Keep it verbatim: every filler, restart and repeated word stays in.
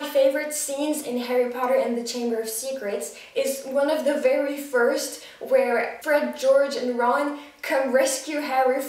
My favorite scenes in Harry Potter and the Chamber of Secrets is one of the very first where Fred, George and Ron come rescue Harry